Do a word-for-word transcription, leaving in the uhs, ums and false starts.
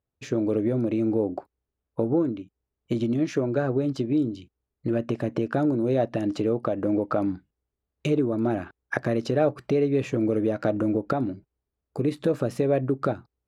ebishongoro by'omuringo ogu. Obundi egi niyo nshonga ahabw'enki bingi nibateekateeka ngu niwe yatandikireho kadongo kamu. Eri wamara akarekera aho kuteera ebyeshongoro bya kadongo kamu, Christopher Ssebaduka